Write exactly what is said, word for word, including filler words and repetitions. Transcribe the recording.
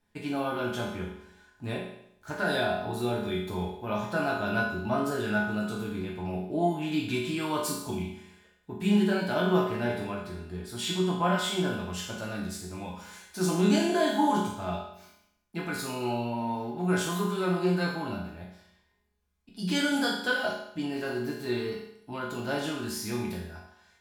敵の アールワン チャンピオンね、片やオズワルド伊藤、これは畑中なく漫才じゃなくなった時にやっぱもう大喜利激弱ツッコミ、ピンネタなんてあるわけないと思われてるんで、そ仕事ばらしになるのも仕方ないんですけども、その無限大ホールとかやっぱりその僕ら所属が無限大ホールなんでね、いけるんだったらピンネタで出てもらっても大丈夫ですよみたいな